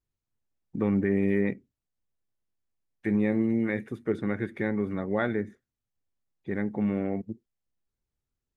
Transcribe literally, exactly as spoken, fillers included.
donde tenían estos personajes que eran los nahuales, que eran como,